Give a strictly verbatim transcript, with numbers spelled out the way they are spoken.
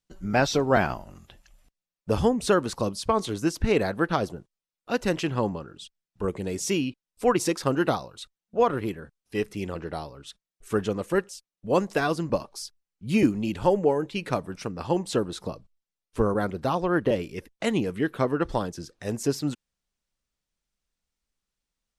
mess around. The Home Service Club sponsors this paid advertisement. Attention homeowners. Broken A C, four thousand six hundred dollars. Water heater, fifteen hundred dollars. Fridge on the fritz, one thousand bucks. You need home warranty coverage from the Home Service Club. For around a dollar a day if any of your covered appliances and systems